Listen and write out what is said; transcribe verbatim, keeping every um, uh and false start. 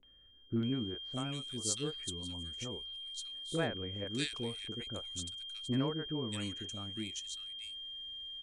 who knew that silence was a virtue among his hosts, gladly had recourse to the custom in order to arrange his I D.